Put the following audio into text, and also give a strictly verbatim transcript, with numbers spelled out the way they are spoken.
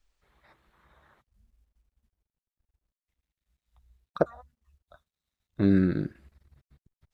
かうん。